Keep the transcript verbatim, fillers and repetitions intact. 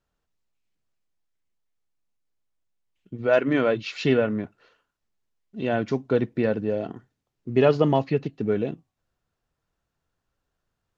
Vermiyor ve hiçbir şey vermiyor. Yani çok garip bir yerdi ya. Biraz da mafyatikti böyle.